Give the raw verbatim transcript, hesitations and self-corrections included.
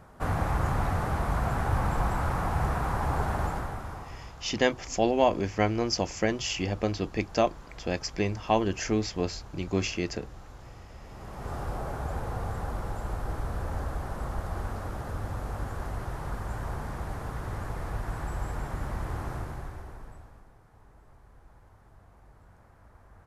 She then followed up with remnants of French she happened to picked up to explain how the truce was negotiated.